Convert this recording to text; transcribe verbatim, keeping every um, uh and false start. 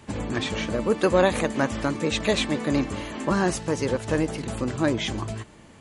شده بود دوباره خدمتتان پیشکش میکنیم و از پذیرفتن تلفن های شما.